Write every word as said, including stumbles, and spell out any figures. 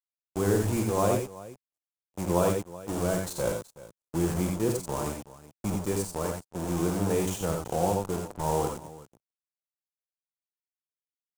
Where he liked, he liked to access. Where he disliked, he disliked the elimination of all good qualities.